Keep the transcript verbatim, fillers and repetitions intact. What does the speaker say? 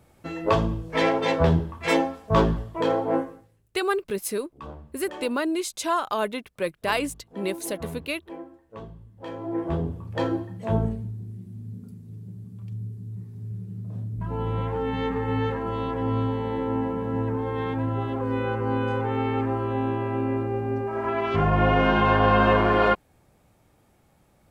تمن پرٛژھِو زِ تمن نِش چھا آڈٹ پریکٹایزڈ نِف سرٹیفکیٹ۔